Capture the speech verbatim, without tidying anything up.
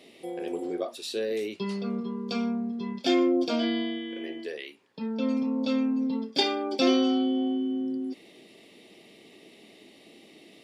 and then when you move up to C, and then D.